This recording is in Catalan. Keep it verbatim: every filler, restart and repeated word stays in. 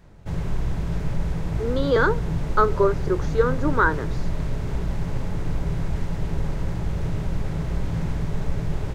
Nia en construccions humanes.